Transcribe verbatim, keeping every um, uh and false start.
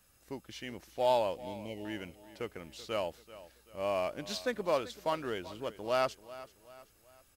Fukushima fallout and never even took it himself. Uh, and just think about his fundraisers. What, the last